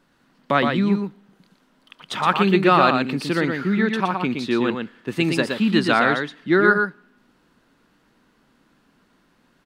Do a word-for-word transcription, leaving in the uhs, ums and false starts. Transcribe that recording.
By you talking to God and considering who you're talking to and the things that He desires, you're